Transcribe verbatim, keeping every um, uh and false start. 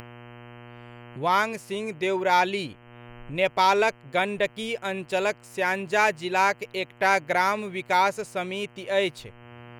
वाङसिङ देउराली नेपालक गण्डकी अञ्चलक स्याङ्जा जिलाक एकटा ग्राम विकास समिति अछि।